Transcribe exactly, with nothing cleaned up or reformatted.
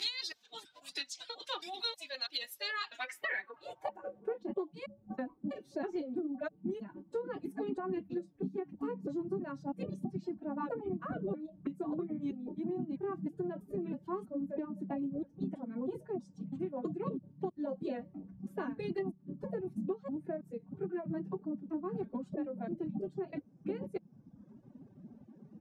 bierze to mogę na Piestera, Baxtera, kobieta, proszę, kobieta, pierwsza ziemniuga, nienaczona i skończone jak tak rządzą nasza, tymi się prawami, albo mi, co odmienni, imiennej prawdy, to nad symy faz konferujący tajemnic i trzeba nie skończyć, gdy wam drogi po lopie, sam, jeden z komputerów z bohaterów Francyku, program okomputowania komputerowe, inteligentyczna agencja,